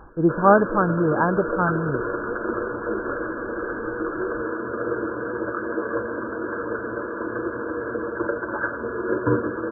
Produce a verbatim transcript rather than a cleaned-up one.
It is hard upon you and upon me.